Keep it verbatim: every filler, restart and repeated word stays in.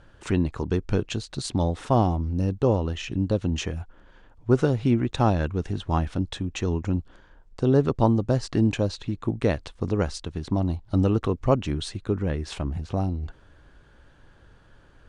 Geoffrey Nickleby purchased a small farm near Dawlish in Devonshire, whither he retired with his wife and two children, to live upon the best interest he could get for the rest of his money, and the little produce he could raise from his land.